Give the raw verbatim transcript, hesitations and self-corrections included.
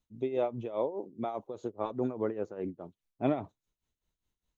भी आप जाओ, मैं आपको सिखा दूँगा बढ़िया सा एकदम, है ना?